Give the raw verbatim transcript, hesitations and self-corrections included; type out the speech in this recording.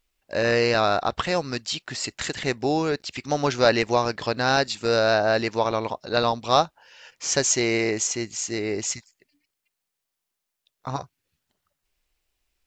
Et euh, après, on me dit que c'est très très beau. Typiquement, moi, je veux aller voir Grenade, je veux aller voir l'Al- l'Alhambra. Ça, c'est, c'est, c'est, c'est- ah,